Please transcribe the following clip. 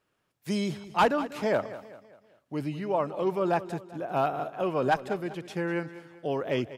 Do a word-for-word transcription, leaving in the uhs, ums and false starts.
The I don't care whether you are an over-lacto, uh, over-lacto vegetarian or a